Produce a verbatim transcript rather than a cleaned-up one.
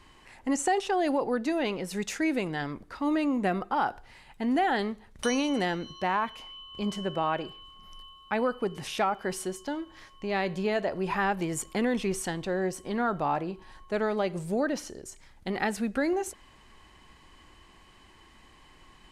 And essentially what we're doing is retrieving them, combing them up, and then bringing them back into the body. I work with the chakra system, the idea that we have these energy centers in our body that are like vortices. And as we bring this